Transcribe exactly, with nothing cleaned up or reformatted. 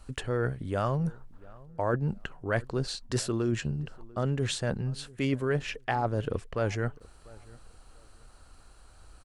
her young, ardent, reckless, disillusioned, under sentence, feverish, avid of pleasure.